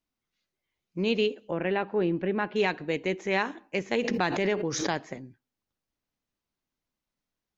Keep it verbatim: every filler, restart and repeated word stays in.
Niri horrelako inprimakiak betetzea ez zait batere gustatzen.